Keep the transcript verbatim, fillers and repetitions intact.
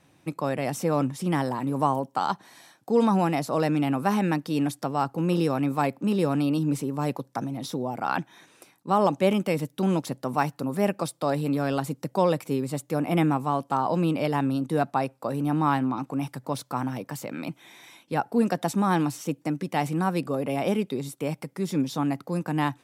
kommunikoida ja se on sinällään jo valtaa. Kulmahuoneessa oleminen on vähemmän kiinnostavaa kuin miljoonin vaik- miljooniin ihmisiin vaikuttaminen suoraan. Vallan perinteiset tunnukset on vaihtunut verkostoihin, joilla sitten kollektiivisesti on enemmän valtaa omiin elämiin, työpaikkoihin ja maailmaan kuin ehkä koskaan aikaisemmin. Ja kuinka tässä maailmassa sitten pitäisi navigoida ja erityisesti ehkä kysymys on, että kuinka nämä